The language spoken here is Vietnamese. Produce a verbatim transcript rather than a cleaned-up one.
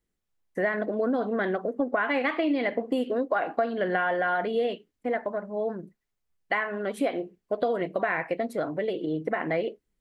Thực ra nó cũng muốn nộp nhưng mà nó cũng không quá gay gắt ấy, nên là công ty cũng gọi coi như là lờ lờ đi ấy. Thế là có một hôm đang nói chuyện có tôi này, có bà kế toán trưởng với lại cái bạn đấy,